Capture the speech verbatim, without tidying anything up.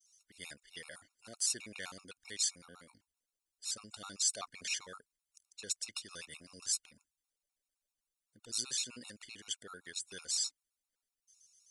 began Pierre, not sitting down but pacing the room, sometimes stopping short, gesticulating and lisping. The position in Petersburg is this.